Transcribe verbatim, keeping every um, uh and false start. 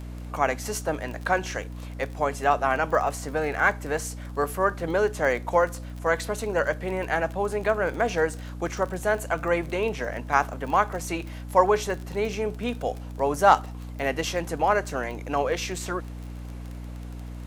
system in the country. It pointed out that a number of civilian activists referred to military courts for expressing their opinion and opposing government measures, which represents a grave danger in path of democracy for which the Tunisian people rose up, in addition to monitoring no issues